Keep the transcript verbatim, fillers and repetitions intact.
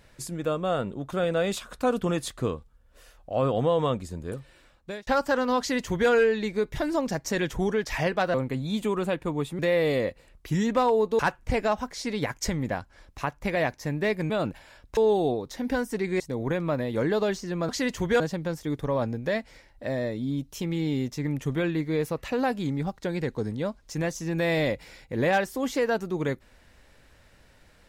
있습니다만 우크라이나의 샤크타르 도네츠크 어, 어마어마한 기세인데요. 네, 샤크타르는 확실히 조별리그 편성 자체를 조를 잘 받아, 그러니까 이 조를 살펴보시면, 네, 빌바오도 바테가 확실히 약체입니다. 바테가 약체인데, 그러면 또 챔피언스리그 오랜만에 열여덟 시즌만 확실히 조별 챔피언스리그 돌아왔는데, 에, 이 팀이 지금 조별리그에서 탈락이 이미 확정이 됐거든요. 지난 시즌에 레알 소시에다드도 그랬고,